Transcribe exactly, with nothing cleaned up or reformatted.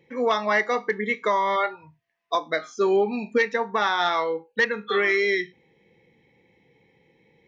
ที่กูวางไว้ก็เป็นพิธีกรออกแบบซุ้มเพื่อนเจ้าบ่าวเล่นดนตรี